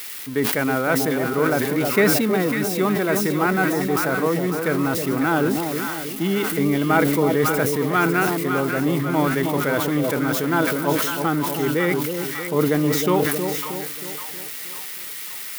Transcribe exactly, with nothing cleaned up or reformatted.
de Canadá celebró la trigésima edición de la Semana del Desarrollo Internacional y en el marco de esta semana el organismo de cooperación internacional Oxfam Quebec organizó